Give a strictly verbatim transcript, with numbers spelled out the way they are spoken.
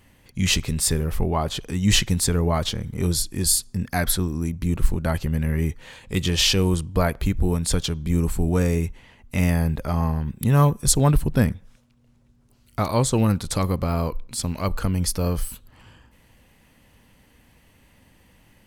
you should consider for watch. You should consider watching. It was it's an absolutely beautiful documentary. It just shows Black people in such a beautiful way, and um, you know, it's a wonderful thing. I also wanted to talk about some upcoming stuff.